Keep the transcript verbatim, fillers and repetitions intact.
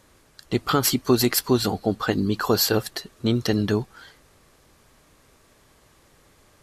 Les principaux exposants comprennent Microsoft, Nintendo,